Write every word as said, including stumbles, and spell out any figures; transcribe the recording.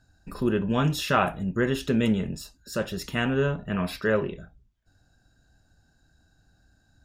included ones shot in British dominions such as Canada and Australia.